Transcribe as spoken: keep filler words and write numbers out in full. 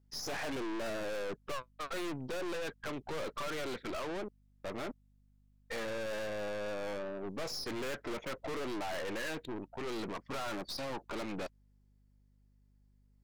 الساحل الطيب ده اللي هي كام قريه اللي في الاول، تمام. آه بس اللي هي بتبقى فيها كل العائلات والكل اللي مقفوله على نفسها والكلام ده.